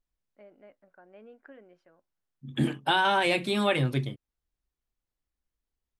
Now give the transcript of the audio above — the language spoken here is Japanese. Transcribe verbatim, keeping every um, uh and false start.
え、ね、なんか寝に来るんでしょ？ああ、夜勤終わりの時に。